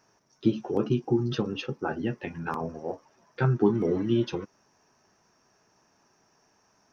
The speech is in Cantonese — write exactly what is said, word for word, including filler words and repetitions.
結果啲觀眾出嚟一定鬧我，根本冇呢種